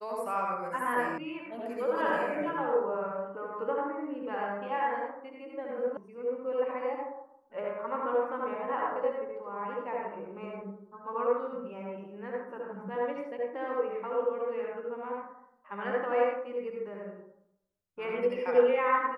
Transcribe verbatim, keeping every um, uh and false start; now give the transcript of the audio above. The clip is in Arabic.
الموضوع صعب بس انا في ممكن يكون الظلم على فكره، ايام. لو لو الظلم ممكن يبقى فيها اعلانات كتير جدا ضد التلفزيون وكل حاجه. آه، محمد صلاح مثلا بيعملها او كده بتوعيك عن الادمان. هما برضه يعني الناس ذات نفسها مش ساكته وبيحاولوا برضه يعملوا فاهمة حملات توعيه كتير جدا. يعني في عندك الكليه حق. عندي